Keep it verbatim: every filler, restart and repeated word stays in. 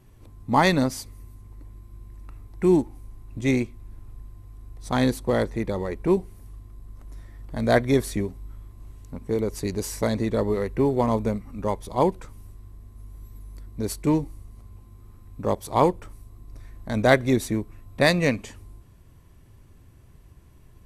minus two g sin square theta by two, and that gives you, okay, let us see, this sin theta by two, one of them drops out, this two drops out, and that gives you tangent